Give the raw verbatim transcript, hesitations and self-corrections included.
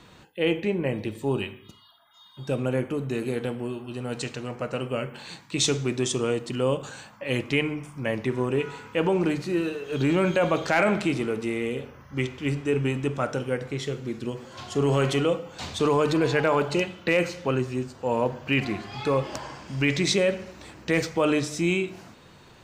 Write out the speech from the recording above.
Eighteen ninety ফোরে। তো আপনারা একটু দেখে এটা বুঝে নেওয়ার চেষ্টা করুন। পাতারঘাট কৃষক বিদ্রোহ শুরু হয়েছিল এইটিন নাইনটি ফোরে এবং রিজনটা বা কারণ কী ছিল যে ব্রিটিশদের বিরুদ্ধে পাতারঘাট কৃষক বিদ্রোহ শুরু হয়েছিল শুরু হয়েছিল সেটা হচ্ছে ট্যাক্স পলিসিস অফ ব্রিটিশ। তো ব্রিটিশের ট্যাক্স পলিসি